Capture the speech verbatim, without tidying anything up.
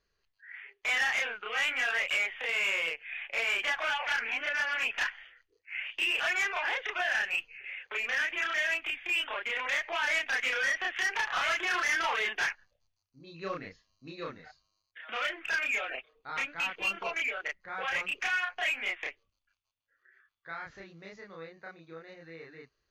era el dueño de ese, eh, ya colaboración de la unidad. Y oye, mujer, super Dani, primero Yerulé veinticinco, Yerulé cuarenta, Yerulé sesenta, ahora Yerulé noventa. Millones, millones. noventa millones, ah, veinticinco millones, cada, cuarenta, y cada seis meses. Cada seis meses noventa millones de, de